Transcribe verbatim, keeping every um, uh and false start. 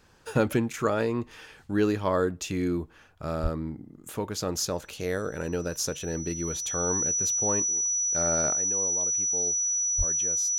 I've been trying really hard to um, focus on self-care, and I know that's such an ambiguous term at this point. Uh, I know a lot of people are just